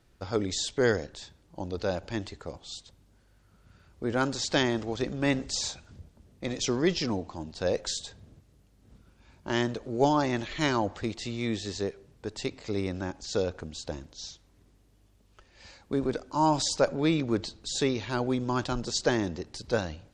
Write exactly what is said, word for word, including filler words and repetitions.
the Holy Spirit on the day of Pentecost, we'd understand what it meant in its original context and why and how Peter uses it, particularly in that circumstance. We would ask that we would see how we might understand it today.